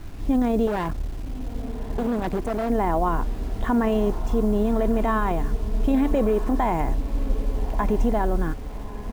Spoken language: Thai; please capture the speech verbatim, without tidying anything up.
ยังไงดีอ่ะอีกหนึ่งอาทิตย์จะเล่นแล้วอ่ะทำไมทีมนี้ยังเล่นไม่ได้อ่ะพี่ให้ไปบรีฟตั้งแต่อาทิตย์ที่แล้วแล้วนะ